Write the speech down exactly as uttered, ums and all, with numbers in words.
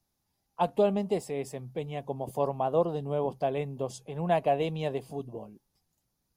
Actualmente se desempeña como formador de nuevos talentos en una academia de fútbol.